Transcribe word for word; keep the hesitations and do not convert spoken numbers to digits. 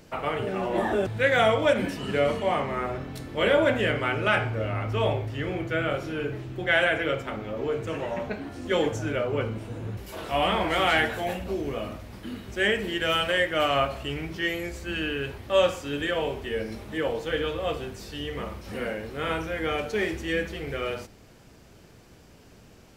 帮你凹啊。这个问题的话嘛，我觉得问题也蛮烂的啦。这种题目真的是不该在这个场合问这么幼稚的问题。好，那我们要来公布了。这一题的那个平均是二十六点六，所以就是二十七嘛。对，那这个最接近的。